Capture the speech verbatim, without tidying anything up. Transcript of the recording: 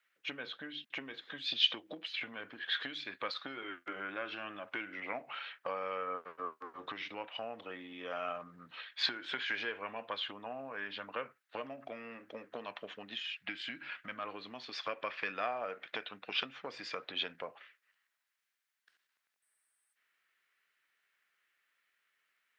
Tu m'excuses, tu m'excuses si je te coupe, si tu m'excuses, c'est parce que euh, là j'ai un appel urgent euh, que je dois prendre et euh, ce, ce sujet est vraiment passionnant et j'aimerais vraiment qu'on qu'on, qu'on approfondisse dessus, mais malheureusement ce sera pas fait là, euh, peut-être une prochaine fois si ça te gêne pas.